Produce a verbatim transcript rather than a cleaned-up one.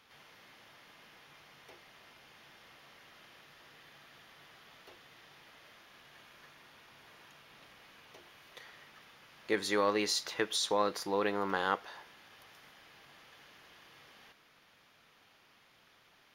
Gives you all these tips while it's loading the map.